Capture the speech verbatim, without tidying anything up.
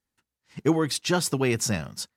It works just the way it sounds.